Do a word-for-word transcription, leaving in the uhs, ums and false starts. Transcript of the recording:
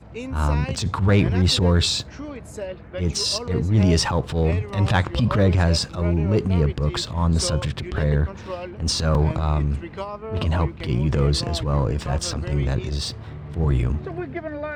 Um, it's a great resource. It's it really is helpful. In fact, Pete Greig has a litany of books on the subject of prayer, and so um, we can help get you those as well if that's something that is for you.